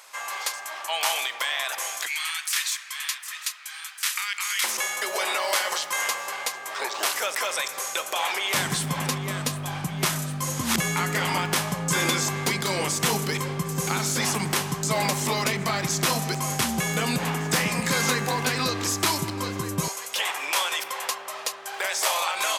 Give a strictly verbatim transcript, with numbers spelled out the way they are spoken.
Only bad. Come on, bitch. I ain't fucking with no average. Cause, cause ain't about me average. I got my in this, we going stupid. I see some on the floor, they body stupid. Them dating cause they broke, they lookin' stupid. Getting money, that's all I know.